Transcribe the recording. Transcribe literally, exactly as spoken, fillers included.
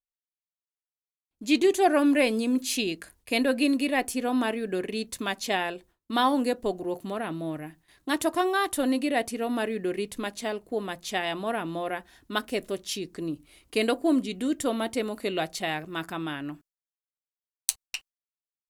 Ji duto romre e nyim chik kendo gin gi ratiro mar yudo rit machal maonge pogruok moro amora. Ng'ato ka ng'ato nigi ratiro mar yudo rit machal kuom achaya moro amora maketho chikni, kendo kuom ji duto matemo kelo achaya makamano.